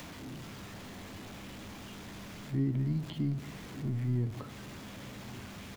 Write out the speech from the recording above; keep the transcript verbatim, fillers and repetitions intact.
Великий век.